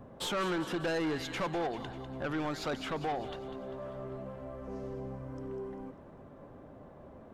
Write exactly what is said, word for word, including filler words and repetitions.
Sermon today is troubled. Everyone say troubled.